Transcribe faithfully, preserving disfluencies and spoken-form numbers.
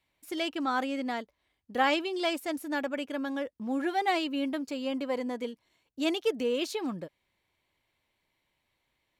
ലേക്ക് മാറിയതിനാൽ driving licence നടപടിക്രമങ്ങൾ മുഴുവനായി വീണ്ടും ചെയ്യേണ്ടിവരുന്നതിൽ എനിക്ക് ദേഷ്യമുണ്ട്.